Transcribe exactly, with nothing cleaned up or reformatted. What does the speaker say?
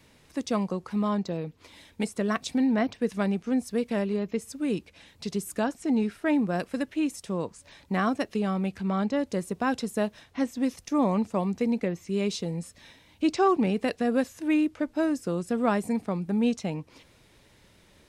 The Jungle Commando. Mister Lachman met with Ronnie Brunswick earlier this week to discuss a new framework for the peace talks, now that the Army Commander, Desi Bouterse, has withdrawn from the negotiations. He told me that there were three proposals arising from the meeting.